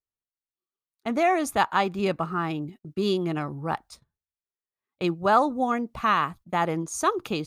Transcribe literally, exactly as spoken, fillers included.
And there is that idea behind being in a rut, a well worn path that in some cases